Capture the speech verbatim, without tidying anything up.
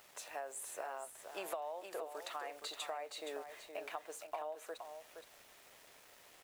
has uh, evolved over time to try to encompass all first